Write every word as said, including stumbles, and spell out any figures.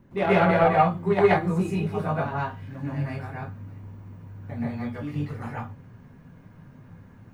เดี๋ยวเดี๋ยวเดี๋ยวเดี๋ยวกูอยากรู้สิ่งที่เขาแบบว่าน้องนายครับแต่งงานกับพี่เถอะครับ